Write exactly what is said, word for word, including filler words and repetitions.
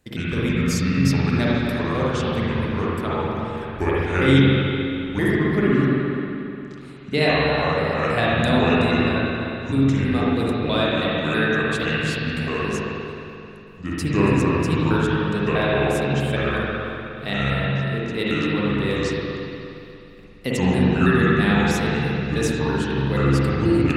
doing something that we cover or something that we work on. But hey, we're putting. Yeah, I have no idea who came up with what and where it changed because the two thousand seventeen version did that seems fair, and it, it is what it is. It's only weirder now seeing this version where it's completely